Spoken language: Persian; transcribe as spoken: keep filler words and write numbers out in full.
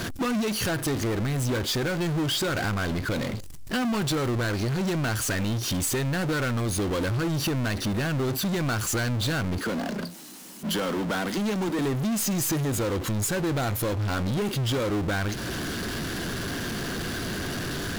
با یک خط قرمز یا چراغ هشدار عمل میکنه. اما جاروبرقی های مخزنی کیسه ندارن و زباله هایی که مکیدن رو توی مخزن جمع میکنن. جاروبرقی مدل وی سی سه هزار و پانصد برفاب هم یک جاروبرقی